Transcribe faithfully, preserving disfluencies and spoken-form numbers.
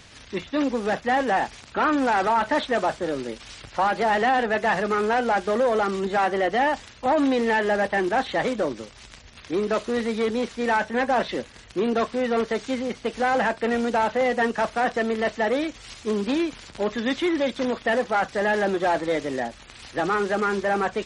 Üstün kuvvetlerle, kanla ve ateşle bastırıldı. Facialar ve kahramanlarla dolu olan mücadelede on binlerle vatandaş şehit oldu. bin dokuz yüz yirmi istilasına karşı bin dokuz yüz on sekiz istiklal hakkını müdafaa eden Kafkasya milletleri indi otuz üç ildir ki muhtelif vasıtalarla mücadele edirler. Zaman zaman dramatik